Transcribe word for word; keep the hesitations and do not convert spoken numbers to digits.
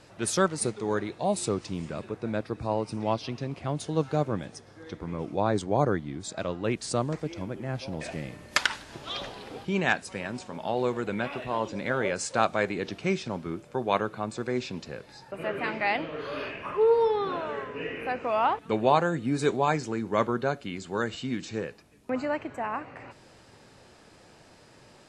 The Service Authority also teamed up with the Metropolitan Washington Council of Governments to promote wise water use at a late summer Potomac Nationals game. Peanuts fans from all over the metropolitan area stopped by the educational booth for water conservation tips. Does that sound good? Cool. So cool. The Water Use It Wisely rubber duckies were a huge hit. Would you like a duck?